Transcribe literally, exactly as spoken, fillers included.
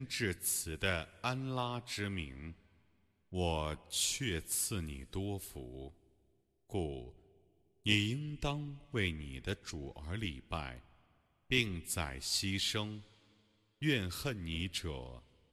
至慈的安拉之名，我却赐你多福，故你应当为你的主而礼拜，并宰牺牲，怨恨你者